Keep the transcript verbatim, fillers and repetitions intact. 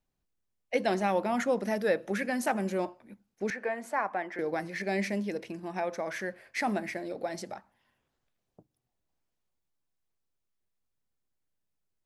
哎，等一下，我刚刚说的不太对，不是跟下半肢有，不是跟下半肢有关系，是跟身体的平衡，还有主要是上半身有关系吧？